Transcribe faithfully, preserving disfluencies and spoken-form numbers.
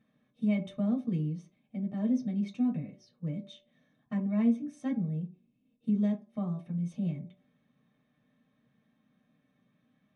He had twelve leaves and about as many strawberries, which, on rising suddenly, he let fall from his hand.